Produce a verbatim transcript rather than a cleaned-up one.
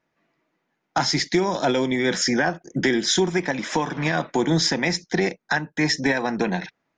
Asistió a la Universidad del Sur de California por un semestre antes de abandonar.